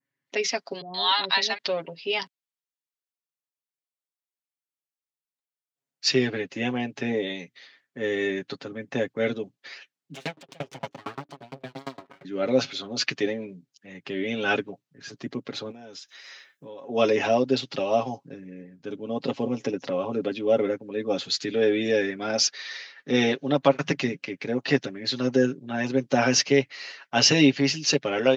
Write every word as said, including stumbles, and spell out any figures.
y se acomoda a esa metodología. Sí, definitivamente, eh, totalmente de acuerdo. Ayudar a las personas que tienen, eh, que viven largo, ese tipo de personas o, o alejados de su trabajo, eh, de alguna u otra forma el teletrabajo les va a ayudar, ¿verdad? Como le digo, a su estilo de vida y demás. Eh, una parte que, que creo que también es una, de- una desventaja es que hace difícil separar la